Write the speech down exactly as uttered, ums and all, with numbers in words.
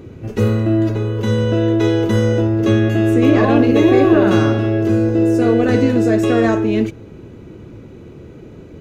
See, I don't oh, need yeah. a paper. So what I do is I start out the intro.